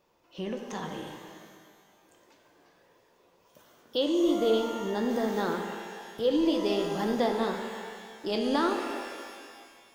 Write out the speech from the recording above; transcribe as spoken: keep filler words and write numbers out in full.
ಹೇಳುತ್ತಾರೆ. ಎಲ್ಲಿದೆ ನಂದನ, ಎಲ್ಲಿದೆ ಬಂಧನ, ಎಲ್ಲ